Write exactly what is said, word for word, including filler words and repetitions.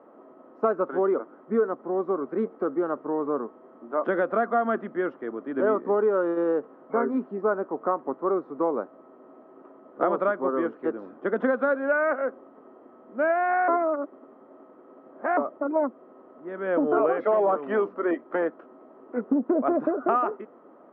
Sad je zatvorio. Bio je na prozoru, Drito je bio na prozoru. Da. Čekaj, Trajko, ajmo je ti pješke, jebo, ti ide mi. Evo, otvorio je... Da, njih izgleda nekog kampa, otvorili su dole. Ajmo, Trajko, pješke idemo. Čekaj, čekaj, čekaj, ne! Ne! Jebe mu, lepo. Šala, kill streak, pet. Pa daj!